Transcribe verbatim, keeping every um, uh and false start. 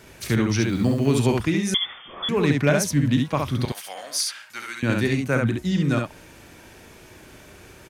fait l'objet de nombreuses reprises sur les places publiques partout en France, devenu un véritable hymne